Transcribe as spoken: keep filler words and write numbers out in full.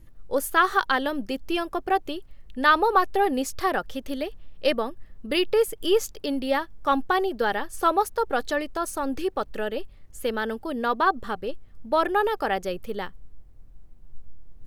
ଓ ଶାହ ଆଲମ ଦ୍ୱିତୀୟଙ୍କ ପ୍ରତି ନାମମାତ୍ର ନିଷ୍ଠା ରଖିଥିଲେ ଏବଂ ବ୍ରିଟିଶ ଇଷ୍ଟ ଇଣ୍ଡିଆ କମ୍ପାନୀ ଦ୍ୱାରା ସମସ୍ତ ପ୍ରଚଳିତ ସନ୍ଧିପତ୍ରରେ ସେମାନଙ୍କୁ ନବାବ ଭାବେ ବର୍ଣ୍ଣନା କରାଯାଇଥିଲା ।